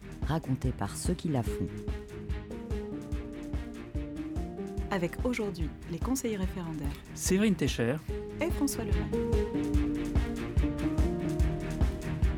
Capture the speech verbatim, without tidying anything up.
racontée par ceux qui la font. Avec aujourd'hui les conseillers référendaires Séverine Techer et François Lemoine.